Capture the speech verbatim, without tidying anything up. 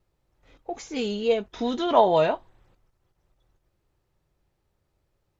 혹시 이게 부드러워요?